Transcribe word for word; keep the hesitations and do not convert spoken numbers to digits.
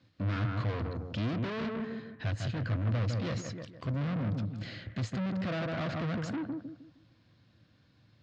Marco Gebel, herzlich willkommen bei S B S. Guten Abend. Bist du mit Karate aufgewachsen?